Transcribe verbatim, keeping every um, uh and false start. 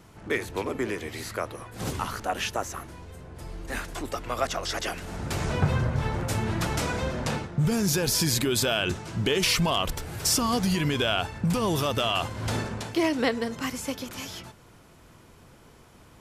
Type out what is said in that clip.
Biz bunu biliriz, Kado. Axtarışdasan. Pul tapmağa çalışacağım. Bənzərsiz gözəl. beş mart saat iyirmidə Dalğada. Gəl məndən Parisə gedək.